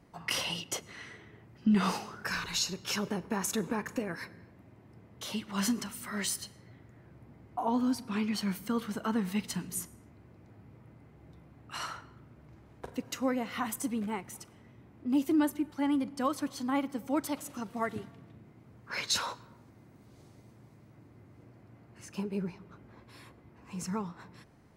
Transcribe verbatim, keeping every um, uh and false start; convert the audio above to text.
Oh, Kate. No. God, I should have killed that bastard back there. Kate wasn't the first. All those binders are filled with other victims. Victoria has to be next. Nathan must be planning to dose her tonight at the Vortex Club party. Rachel. This can't be real. These are all